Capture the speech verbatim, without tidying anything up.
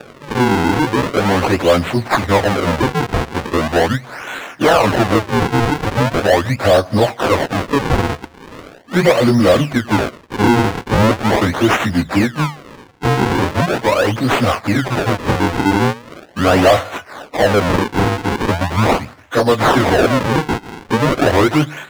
neunzehnhundertdreiundfünfzig nach dem Ende worden. Ja, und so wird es heute Tag noch kräftig. Überall im Land gibt es neue Festivitäten, aber eigentlich nach Geld, naja, kann man, kann man das glauben. Heute